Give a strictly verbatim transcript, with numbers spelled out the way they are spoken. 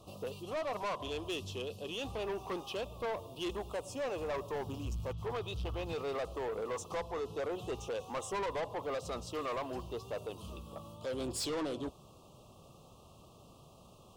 Il radar mobile invece rientra in un concetto di educazione dell'automobilista. Come dice bene il relatore, lo scopo deterrente c'è, ma solo dopo che la sanzione o la multa è stata inflitta. Prevenzione, educazione.